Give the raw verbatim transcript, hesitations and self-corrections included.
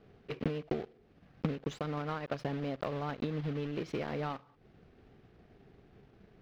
niin kuin, niin kuin sanoin aikaisemmin, että ollaan inhimillisiä ja